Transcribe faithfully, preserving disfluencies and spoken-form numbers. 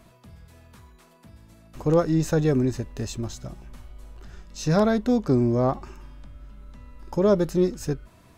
これはイーサリアムに設定しました。支払いトークンはこれは別に設